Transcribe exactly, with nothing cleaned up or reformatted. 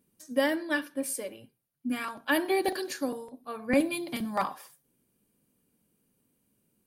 then left the city, now under the control of Raymond and Rolf.